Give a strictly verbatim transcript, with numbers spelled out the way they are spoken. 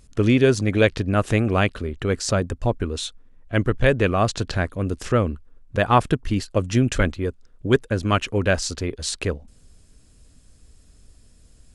The leaders neglected nothing likely to excite the populace and prepared their last attack on the throne, their after-peace of June twentieth, with as much audacity as skill.